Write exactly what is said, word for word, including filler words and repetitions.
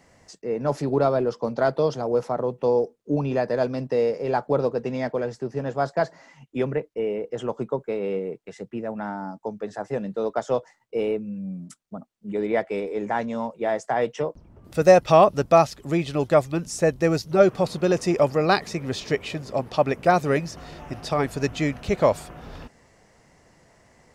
eh, no figuraba en los contratos, la UEFA ha roto unilateralmente el acuerdo que tenía con las instituciones vascas y, hombre, eh, es lógico que, que se pida una compensación. En todo caso, eh, bueno, yo diría que el daño ya está hecho. For their part, the Basque regional government said there was no possibility of relaxing restrictions on public gatherings in time for the June kick-off.